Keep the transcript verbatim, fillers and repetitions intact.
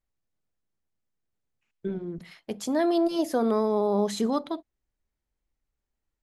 うん。え、ちなみに、その、仕事